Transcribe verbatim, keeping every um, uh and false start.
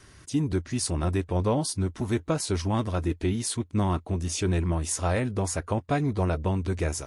Palestine depuis son indépendance ne pouvait pas se joindre à des pays soutenant inconditionnellement Israël dans sa campagne ou dans la bande de Gaza.